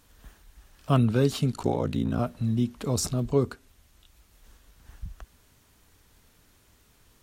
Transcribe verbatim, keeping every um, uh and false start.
An welchen Koordinaten liegt Osnabrück?